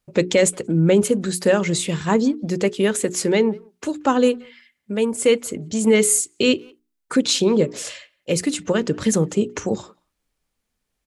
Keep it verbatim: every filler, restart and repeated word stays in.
Podcast Mindset Booster. Je suis ravie de t'accueillir cette semaine pour parler mindset, business et coaching. Est-ce que tu pourrais te présenter pour